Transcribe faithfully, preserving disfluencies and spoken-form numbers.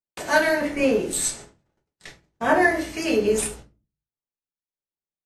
Unearned fees. Unearned fees